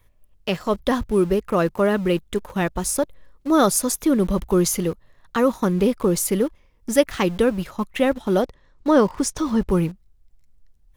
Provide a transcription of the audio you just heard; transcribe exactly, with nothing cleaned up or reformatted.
এসপ্তাহ পূৰ্বে ক্ৰয় কৰা ব্ৰেডটো খোৱাৰ পাছত মই অস্বস্তি অনুভৱ কৰিছিলোঁ আৰু সন্দেহ কৰিছিলোঁ যে খাদ্যৰ বিষক্ৰিয়াৰ ফলত মই অসুস্থ হৈ পৰিম।